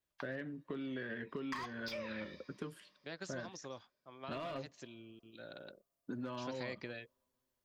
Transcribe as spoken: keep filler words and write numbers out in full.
فاهم كل كل طفل. هي قصه محمد صلاح معاه حته ال شويه حاجات كده يعني.